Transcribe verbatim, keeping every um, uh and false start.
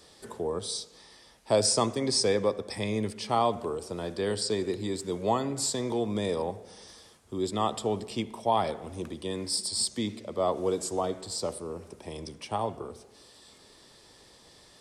of course, has something to say about the pain of childbirth, and I dare say that he is the one single male who is not told to keep quiet when he begins to speak about what it's like to suffer the pains of childbirth.